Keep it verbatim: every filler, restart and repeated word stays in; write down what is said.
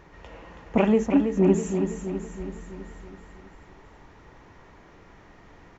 пролистнуть вниз.